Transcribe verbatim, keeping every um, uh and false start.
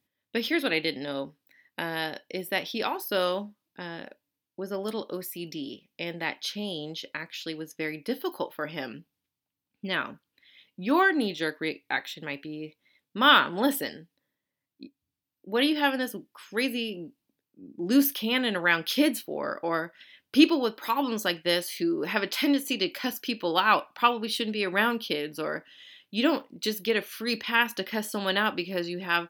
But here's what I didn't know, uh, is that he also uh, was a little O C D, and that change actually was very difficult for him. Now, your knee-jerk reaction might be, Mom, listen, what are you having this crazy loose cannon around kids for? Or people with problems like this who have a tendency to cuss people out probably shouldn't be around kids. Or you don't just get a free pass to cuss someone out because you have